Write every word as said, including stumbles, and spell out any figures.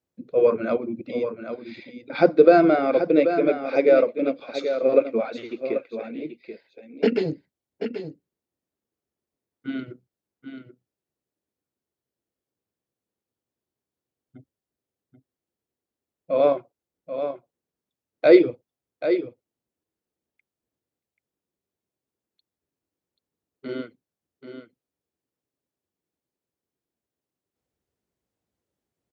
تطور من اول وجديد من اول وجديد لحد بقى ما ربنا يكرمك بحاجه ربنا يخسرها لك لوحدك كده فاهمني. امم امم اه اه ايوه ايوه امم امم